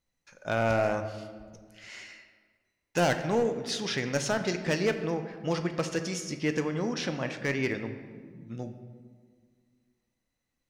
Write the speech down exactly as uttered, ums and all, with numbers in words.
А, так, ну, слушай, на самом деле Калеб, ну, может быть, по статистике это его не лучший матч в карьере, ну, ну